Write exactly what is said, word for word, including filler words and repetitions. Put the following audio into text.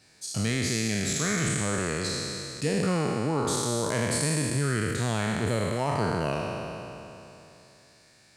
Amazing and strange part is, Denko works for an extended period of time without a blocker glove.